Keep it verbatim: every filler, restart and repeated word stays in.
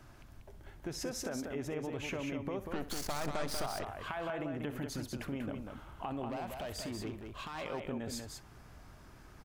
The system, the system is able is to show me both groups side by side, highlighting the differences between them. On the left, I see the high openness